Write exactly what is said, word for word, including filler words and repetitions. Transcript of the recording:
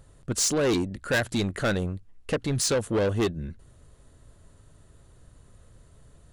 But Slade, crafty and cunning, kept himself well hidden.